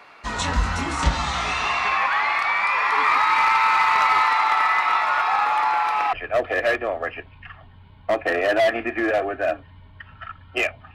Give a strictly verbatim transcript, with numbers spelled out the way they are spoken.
Okay, how you doing, Richard? Okay, and I need to do that with them. Yeah.